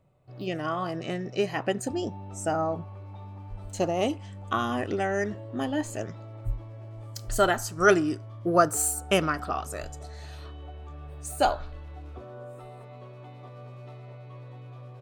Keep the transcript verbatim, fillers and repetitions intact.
you know, and, and it happened to me. So today I learned my lesson. So that's really what's in my closet. So